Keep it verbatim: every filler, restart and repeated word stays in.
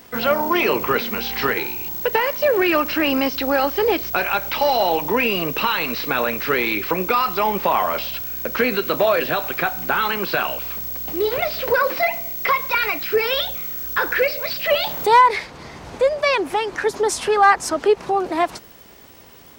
There's a real Christmas tree. But that's a real tree, Mister Wilson. It's... A, a tall, green, pine-smelling tree from God's own forest. A tree that the boys helped to cut down himself. Me, Mister Wilson? Cut down a tree? A Christmas tree? Dad, didn't they invent Christmas tree lights so people wouldn't have to...